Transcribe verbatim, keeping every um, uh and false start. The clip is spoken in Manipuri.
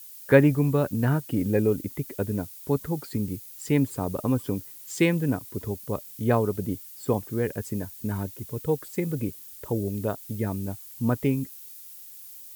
ꯀꯔꯤꯒꯨꯝꯕ ꯅꯍꯥꯛꯀꯤ ꯂꯂꯣꯜ ꯏꯇꯤꯛ ꯑꯗꯨꯅ ꯄꯣꯠꯊꯣꯛꯁꯤꯡꯒꯤ ꯁꯦꯝ ꯁꯥꯕ ꯑꯃꯁꯨꯡ ꯁꯦꯝꯗꯨꯅ ꯄꯨꯊꯣꯛꯄ ꯌꯥꯎꯔꯕꯗꯤ ꯁꯣꯐꯠꯋꯦꯌꯔ ꯑꯁꯤꯅ ꯅꯍꯥꯛꯀꯤ ꯄꯣꯠꯊꯣꯛ ꯁꯦꯝꯕꯒꯤ ꯊꯧꯑꯣꯡꯗ ꯌꯥꯝꯅ ꯃꯇꯦꯡ